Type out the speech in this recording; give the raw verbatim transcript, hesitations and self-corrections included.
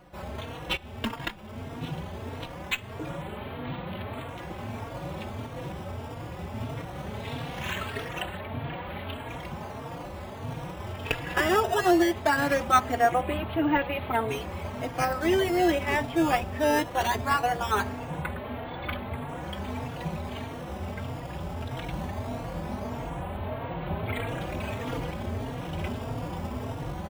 I don't want to lift the other bucket. It'll be too heavy for me. If I really, really had to, I could, but I'd rather not.